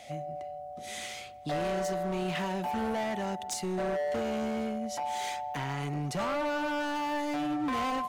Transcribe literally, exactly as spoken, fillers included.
Years of me have led up to this, and I never